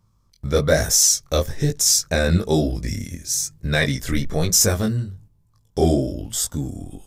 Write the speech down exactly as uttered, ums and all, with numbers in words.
The best of hits and oldies. ninety-three point seven Old School.